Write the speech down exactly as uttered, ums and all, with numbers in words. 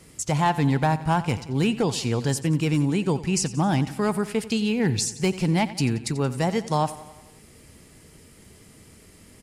to have in your back pocket. Legal Shield has been giving legal peace of mind for over fifty years. They connect you to a vetted law firm